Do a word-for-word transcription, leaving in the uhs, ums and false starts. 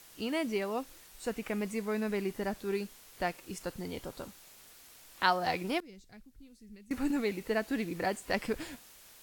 Iné dielo, čo sa týka medzivojnovej literatúry, tak istotne nie toto. Ale ak nevieš, akú knihu si z medzivojnovej literatúry vybrať, tak